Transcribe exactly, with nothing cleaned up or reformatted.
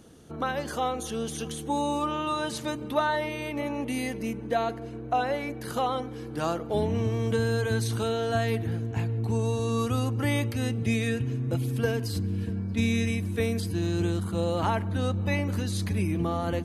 My gaan soos ek spoorloos verdwyn en deur die dak uitgaan. Daaronder is geleide, ek hoor breek het deur 'n flits. Deur die venster gehardloop en geskree, maar ek